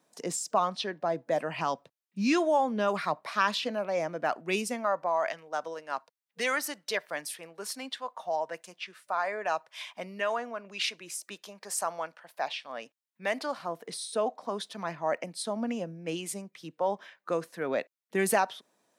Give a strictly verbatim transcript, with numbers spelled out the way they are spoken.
is sponsored by BetterHelp. You all know how passionate I am about raising our bar and leveling up. There is a difference between listening to a call that gets you fired up and knowing when we should be speaking to someone professionally. Mental health is so close to my heart, and so many amazing people go through it. There's absolutely